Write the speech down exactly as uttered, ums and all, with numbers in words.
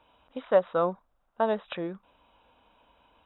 He says so. That is true.